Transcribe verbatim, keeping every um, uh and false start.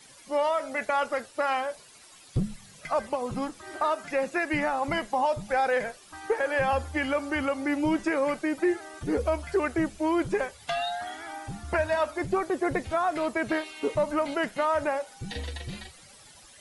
कौन मिटा सकता है? अब्बा हुजूर, आप जैसे भी हैं हमें बहुत प्यारे हैं। पहले आपकी लंबी लंबी मूंछें होती थी, अब छोटी पूंछ है। पहले आपके छोटे छोटे कान होते थे, अब लंबे कान है।